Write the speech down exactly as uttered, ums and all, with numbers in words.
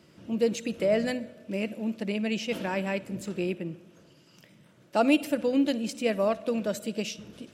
um den Spitälern mehr unternehmerische Freiheiten zu geben. Damit verbunden ist die Erwartung, dass die